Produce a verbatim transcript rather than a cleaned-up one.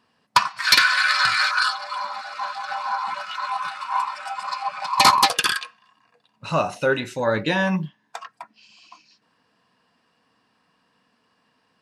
Huh, thirty-four again.